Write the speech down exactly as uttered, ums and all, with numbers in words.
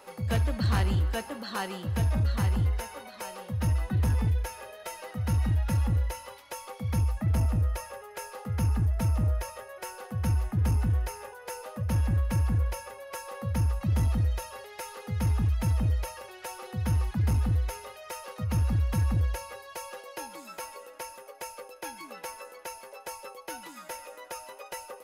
कत भारी कत भारी कत भारी कत भारी